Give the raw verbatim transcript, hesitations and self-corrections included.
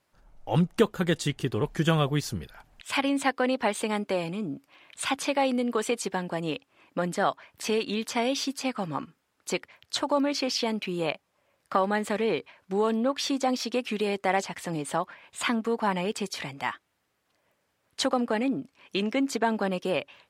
엄격하게 지키도록 규정하고 있습니다. 살인사건이 발생한 때에는 사체가 있는 곳의 지방관이 먼저 제일 차의 시체 검험, 즉 초검을 실시한 뒤에 검안서를 무언록 시장식의 규례에 따라 작성해서 상부 관아에 제출한다. 초검관은 인근 지방관에게